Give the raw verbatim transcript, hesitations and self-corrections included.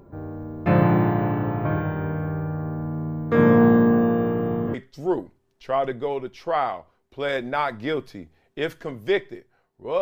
Through, tried to go to trial, pled not guilty. If convicted,